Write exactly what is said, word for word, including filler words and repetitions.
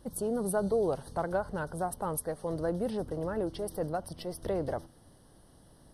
Тинов за доллар. В торгах на казахстанской фондовой бирже принимали участие двадцать шесть трейдеров.